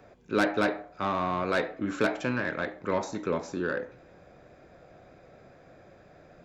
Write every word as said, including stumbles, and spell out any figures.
like like uh like reflection right like glossy glossy right